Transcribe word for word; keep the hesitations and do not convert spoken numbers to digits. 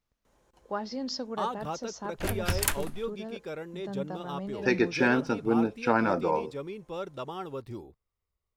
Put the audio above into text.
Take a chance and win a China doll.